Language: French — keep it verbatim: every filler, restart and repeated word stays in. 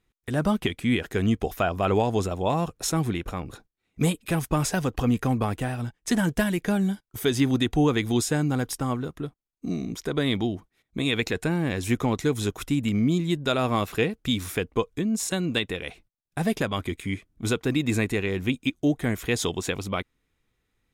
La Banque Q est reconnue pour faire valoir vos avoirs sans vous les prendre. Mais quand vous pensez à votre premier compte bancaire, tu sais, dans le temps à l'école, là, vous faisiez vos dépôts avec vos scènes dans la petite enveloppe. Là. Hum, c'était bien beau. Mais avec le temps, ce vieux compte-là vous a coûté des milliers de dollars en frais, puis vous ne faites pas une scène d'intérêt. Avec la Banque Q, vous obtenez des intérêts élevés et aucun frais sur vos services bancaires.